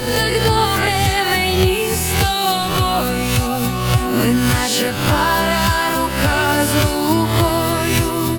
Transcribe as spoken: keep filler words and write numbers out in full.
Так добре мені з тобою, ми наче пара рука з рукою.